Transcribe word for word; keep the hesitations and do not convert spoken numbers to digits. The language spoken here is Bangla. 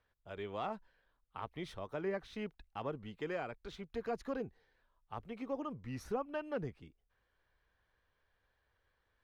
আরে বাহ! আপনি সকালে এক শিফট আবার বিকেলে আরেকটা শিফটে কাজ করেন। আপনি কি কখনো বিশ্রাম নেন না নাকি?